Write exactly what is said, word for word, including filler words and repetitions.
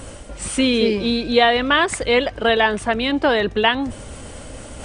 Sí, sí. Y, y además el relanzamiento del plan